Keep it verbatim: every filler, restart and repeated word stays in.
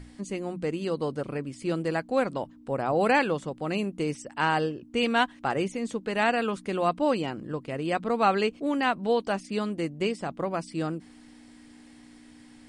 en un periodo de revisión del acuerdo. Por ahora, los oponentes al tema parecen superar a los que lo apoyan, lo que haría probable una votación de desaprobación.